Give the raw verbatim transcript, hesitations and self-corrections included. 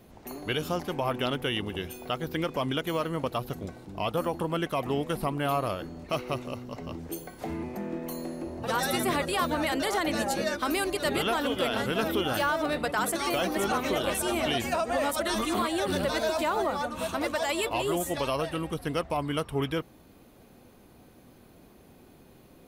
मेरे ख्याल से बाहर जाना चाहिए मुझे, ताकि सिंगर पामिला के बारे में बता सकूं। आधा डॉक्टर मलिक आप लोगों के सामने आ रहा है। रास्ते से हटिए, आप हमें अंदर जाने दीजिए, हमें उनकी तबीयत मालूम करना है। क्या आप हमें बता सकते हैं कि मिस पामिला कैसी हैं? वो हॉस्पिटल क्यों आई है, उनकी तबीयत को क्या हुआ, हमें बताइए प्लीज। आप लोगों को बताता चलूं कि सिंगर पामिला थोड़ी देर